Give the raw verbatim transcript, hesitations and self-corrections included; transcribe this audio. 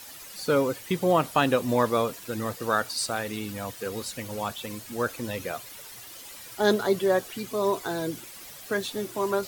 So if people want to find out more about the North River Art Society, you know, if they're listening or watching, where can they go? Um, I direct people, um, first and foremost,